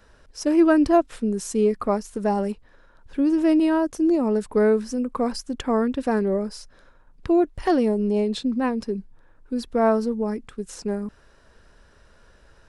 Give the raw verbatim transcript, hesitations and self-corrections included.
So he went up from the sea across the valley, through the vineyards and the olive groves, and across the torrent of Aneros, toward Pelion the ancient mountain, whose brows are white with snow.